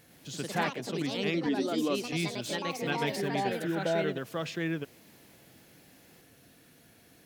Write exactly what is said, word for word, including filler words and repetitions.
just attacking. Somebody's angry that you love Jesus. That makes them either feel bad or they're frustrated.